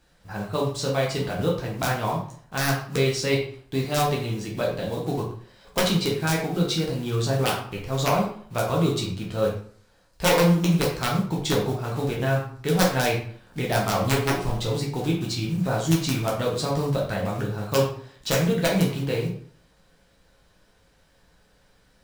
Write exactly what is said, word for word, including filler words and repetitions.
hàng không sân bay trên cả nước thành ba nhóm A, B, C tùy theo tình hình dịch bệnh tại mỗi khu vực. Quá trình triển khai cũng được chia thành nhiều giai đoạn để theo dõi và có điều chỉnh kịp thời. Theo ông Đinh Việt Thắng, Cục trưởng Cục Hàng không Việt Nam, kế hoạch này để đảm bảo nhiệm vụ phòng chống dịch Covid mười chín và duy trì hoạt động giao thông vận tải bằng đường hàng không, tránh đứt gãy nền kinh tế.